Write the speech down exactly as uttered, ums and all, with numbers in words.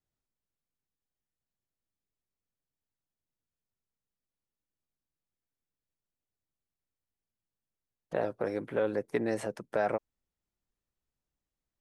Claro, por ejemplo, le tienes a tu perro